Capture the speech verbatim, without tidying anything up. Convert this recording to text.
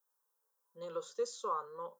Nello stesso anno